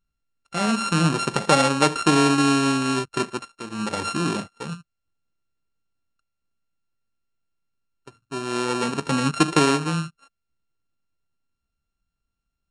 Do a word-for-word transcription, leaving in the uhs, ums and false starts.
Ah, sim, você tá falando daquele tributo que teve em Brasília? Eu lembro também que teve.